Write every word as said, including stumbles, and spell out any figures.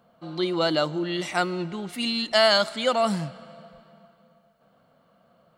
وله الحمد في الآخرة